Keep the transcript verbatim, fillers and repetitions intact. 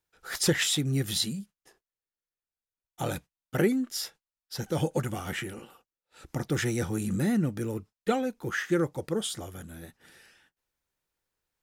Chceš si mě vzít? Ale princ se toho odvážil, protože jeho jméno bylo daleko široko proslavené.